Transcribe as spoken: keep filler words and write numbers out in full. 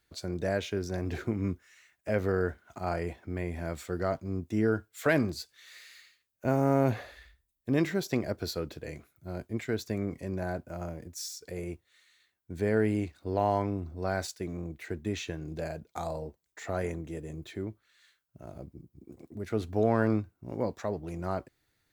and dashes and whomever I may have forgotten. Dear friends, uh, an interesting episode today. Uh, interesting in that uh, it's a very long-lasting tradition that I'll try and get into, uh, which was born, well, probably not